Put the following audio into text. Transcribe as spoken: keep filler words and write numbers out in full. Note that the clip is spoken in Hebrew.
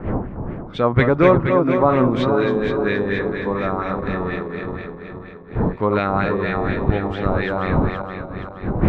עכשיו בגדול מאוד הבא לנו שכל הפרומו שלה היה